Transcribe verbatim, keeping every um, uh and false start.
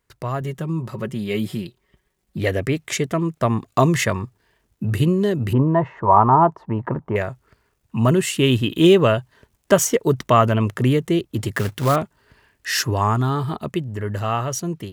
उत्पादितं भवति यैः यदपेक्षितं तम् अंशं भिन्नभिन्नश्वानात् स्वीकृत्य मनुष्यैः एव तस्य उत्पादनं क्रियते इति कृत्वा श्वानाः अपि दृढाः सन्ति